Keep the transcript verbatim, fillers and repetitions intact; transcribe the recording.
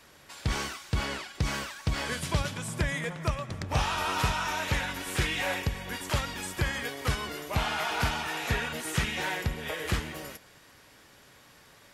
It's fun to stay at the Y M C A. It's fun to stay at the Y M C A.